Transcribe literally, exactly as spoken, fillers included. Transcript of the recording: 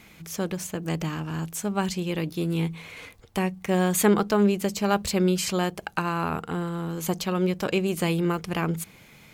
co do sebe dává, co vaří rodině, tak jsem o tom víc začala přemýšlet a začalo mě to i víc zajímat v rámci